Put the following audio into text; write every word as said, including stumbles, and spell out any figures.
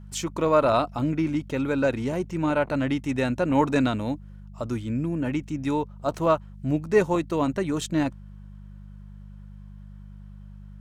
ಶುಕ್ರವಾರ ಅಂಗ್ಡಿಲಿ ಕೆಲ್ವೆಲ್ಲ ರಿಯಾಯ್ತಿ ಮಾರಾಟ ನಡೀತಿದೆ ಅಂತ ನೋಡ್ದೆ ನಾನು. ಅದು ಇನ್ನೂ ನಡೀತಿದ್ಯೋ ಅಥ್ವಾ ಮುಗ್ದೇ ಹೋಯ್ತೋ ಅಂತ ಯೋಚ್ನೆ ಆಗ್ತಿದೆ.